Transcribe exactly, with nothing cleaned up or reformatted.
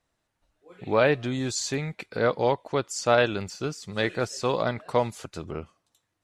Why do you think awkward silences make us so uncomfortable?